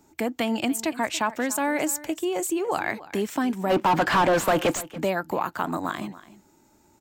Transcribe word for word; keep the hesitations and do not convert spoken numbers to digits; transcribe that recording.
Good thing Instacart shoppers are as picky as you are. They find ripe avocados like it's their guac on the line.